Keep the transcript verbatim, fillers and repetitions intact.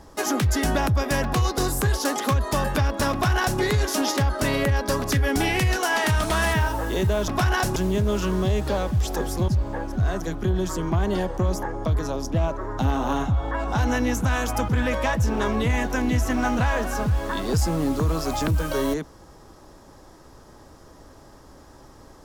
В тебя, поверь, буду слышать хоть полпятого напишешь. Я приеду к тебе, милая моя. Ей даже понапже не нужен мейкап, чтоб снова знать, как привлечь внимание, просто показал взгляд. А-а. Она не знает, что привлекательно, мне это не сильно нравится. Если не дура, зачем тогда ей